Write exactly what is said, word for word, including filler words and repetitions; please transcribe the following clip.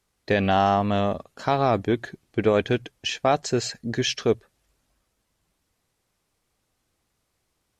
Der Name Karabük bedeutet „schwarzes Gestrüpp“.